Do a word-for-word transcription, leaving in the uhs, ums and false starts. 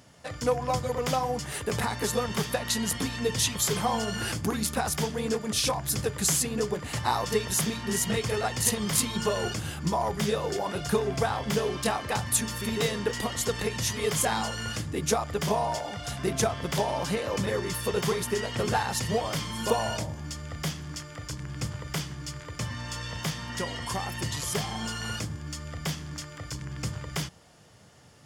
No longer alone, the Packers learn perfection is beating the Chiefs at home. Breeze past Marino and Sharps at the casino, and Al Davis meeting his maker like Tim Tebow. Mario on a go route, no doubt, got two feet in to punch the Patriots out. They dropped the ball, they dropped the ball. Hail Mary full of grace, they let the last one fall. Don't cry for Giselle.